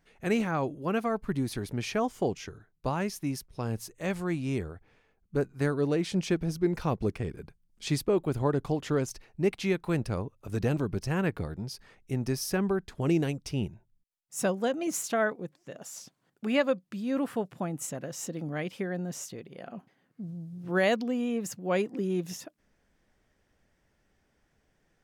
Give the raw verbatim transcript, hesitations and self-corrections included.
Anyhow, one of our producers, Michelle Fulcher, buys these plants every year, but their relationship has been complicated. She spoke with horticulturist Nick Giaquinto of the Denver Botanic Gardens in December twenty nineteen. So let me start with this. We have a beautiful poinsettia sitting right here in the studio. Red leaves, white leaves.